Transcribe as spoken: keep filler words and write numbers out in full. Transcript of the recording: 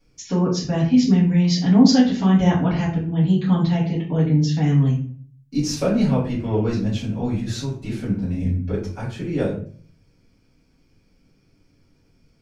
thoughts about his memories and also to find out what happened when he contacted Eugen's family. It's funny how people always mention, oh, you're so different than him, but actually I